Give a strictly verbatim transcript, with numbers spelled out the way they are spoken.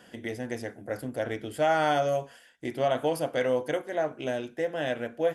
y piensan que se compraste un carrito usado y toda la cosa, pero creo que la la el tema de repuestos